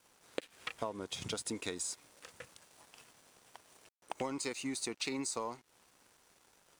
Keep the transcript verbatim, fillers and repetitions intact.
helmet, just in case. Once you have used your chainsaw,